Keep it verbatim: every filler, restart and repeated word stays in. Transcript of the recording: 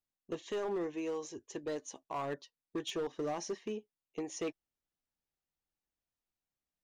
The film reveals Tibet's art, ritual philosophy, and sacred